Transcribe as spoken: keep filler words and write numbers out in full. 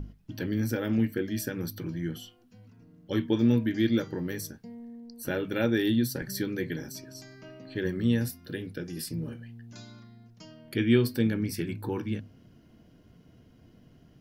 y también hará muy feliz a nuestro Dios. Hoy podemos vivir la promesa, saldrá de ellos acción de gracias. Jeremías treinta, diecinueve. Que Dios tenga misericordia